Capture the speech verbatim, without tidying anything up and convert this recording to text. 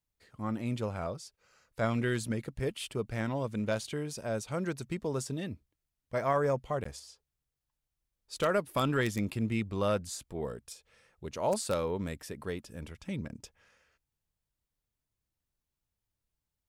on Angel House, founders make a pitch to a panel of investors as hundreds of people listen in, by Ariel Pardes. Startup fundraising can be blood sport, which also makes it great entertainment.